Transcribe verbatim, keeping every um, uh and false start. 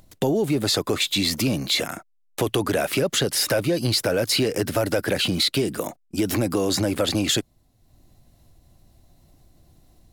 w połowie wysokości zdjęcia. Fotografia przedstawia instalację Edwarda Krasińskiego, jednego z najważniejszych